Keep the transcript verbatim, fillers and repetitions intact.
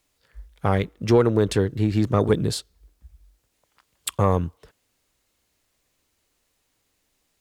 All right, Jordan Winter, he, he's my witness. Um,